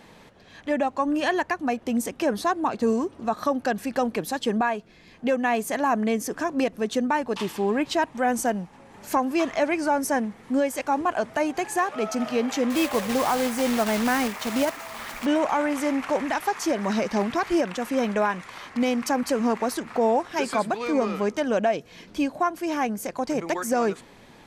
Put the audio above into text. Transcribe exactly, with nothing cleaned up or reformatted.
Điều đó có nghĩa là các máy tính sẽ kiểm soát mọi thứ và không cần phi công kiểm soát chuyến bay. Điều này sẽ làm nên sự khác biệt với chuyến bay của tỷ phú Richard Branson. Phóng viên Eric Johnson, người sẽ có mặt ở Tây Texas để chứng kiến chuyến đi của Blue Origin vào ngày mai, cho biết Blue Origin cũng đã phát triển một hệ thống thoát hiểm cho phi hành đoàn, nên trong trường hợp có sự cố hay có bất thường với tên lửa đẩy, thì khoang phi hành sẽ có thể tách rời.